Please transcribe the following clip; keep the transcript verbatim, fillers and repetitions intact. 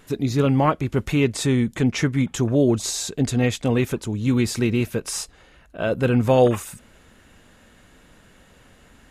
that New Zealand might be prepared to contribute towards international efforts or U S-led efforts uh, that involve